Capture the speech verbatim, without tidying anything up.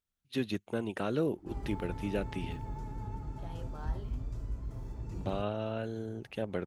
जो जितना निकालो उतनी बढ़ती जाती है। क्या ये बाल है? बाल क्या बढ़